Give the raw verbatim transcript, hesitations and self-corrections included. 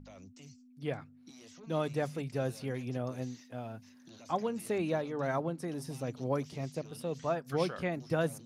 Yeah. No, it definitely does here, you know, and uh, I wouldn't say, yeah, you're right. I wouldn't say this is like Roy Kent's episode, but For Roy sure. Kent does